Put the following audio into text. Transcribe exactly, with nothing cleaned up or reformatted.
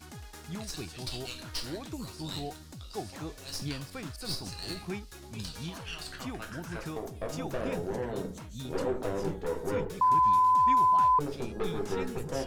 优惠多多，活动多多，购车免费赠送头盔、雨衣，旧摩托车、旧电动车，一车一机，最低可抵六百至一千元起。